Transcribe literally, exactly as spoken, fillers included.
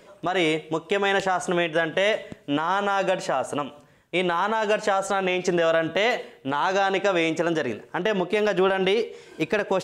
మరి ముఖ్యమైన శాసనం ఏంటంటే నానాగఢ్ శాసనం. ఈ నానాగఢ్ శాసనాన్ని వేయించింది ఎవరంటే నాగానిక వేయించడం జరిగింది. అంటే ముఖ్యంగా చూడండి ఇక్కడ